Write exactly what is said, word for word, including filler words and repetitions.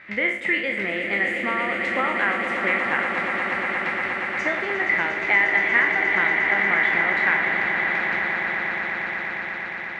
This treat is made in a small twelve ounce clear cup. Tilting the cup, add a half a pound of marshmallow chocolate.